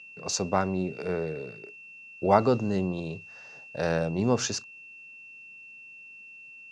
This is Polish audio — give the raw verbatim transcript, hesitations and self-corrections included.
osobami łagodnymi, mimo wszystko